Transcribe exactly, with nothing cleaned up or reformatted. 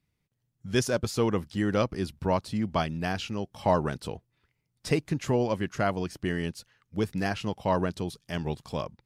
This episode of Geared Up is brought to you by National Car Rental. Take control of your travel experience with National Car Rental's Emerald Club.